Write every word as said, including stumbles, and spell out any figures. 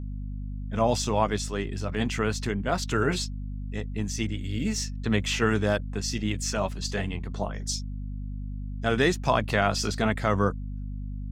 It also obviously is of interest to investors in, in C D Es to make sure that the C D itself is staying in compliance. Now, today's podcast is going to cover